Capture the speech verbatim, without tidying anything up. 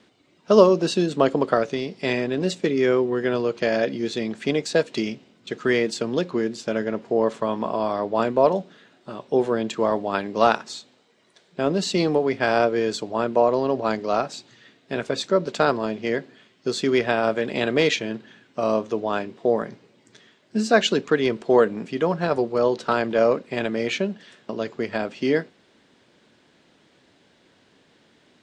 Hello, this is Michael McCarthy, and in this video we're going to look at using Phoenix F D to create some liquids that are going to pour from our wine bottle uh, over into our wine glass. Now in this scene what we have is a wine bottle and a wine glass, and if I scrub the timeline here you'll see we have an animation of the wine pouring. This is actually pretty important. If you don't have a well timed out animation like we have here,